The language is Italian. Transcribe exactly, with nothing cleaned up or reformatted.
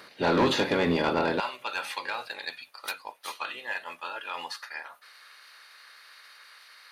La luce che veniva dalle lampade affogate nelle piccole coppe opaline del lampadario della moschea.